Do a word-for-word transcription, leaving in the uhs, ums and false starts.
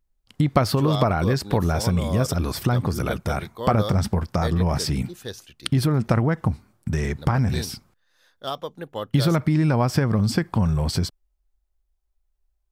y pasó los varales por las anillas a los flancos del altar para transportarlo así. Hizo el altar hueco de paneles. Hizo la pila y la base de bronce con los